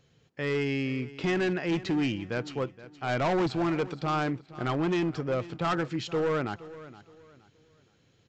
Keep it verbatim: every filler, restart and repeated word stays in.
a Canon A two E. That's what I had always wanted at the time, and I went into the photography store and I